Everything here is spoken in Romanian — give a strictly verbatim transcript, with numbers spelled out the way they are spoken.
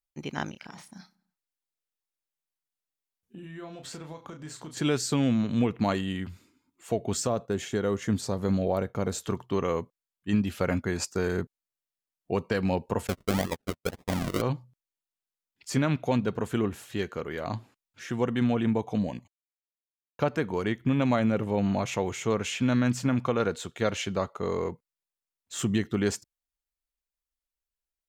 în dinamica asta? Eu am observat că discuțiile sunt mult mai focusate și reușim să avem o oarecare structură, indiferent că este o temă profesională pe persoană. Ținem cont de profilul fiecăruia și vorbim o limbă comună. Categoric, nu ne mai enervăm așa ușor și ne menținem călărețul, chiar și dacă subiectul este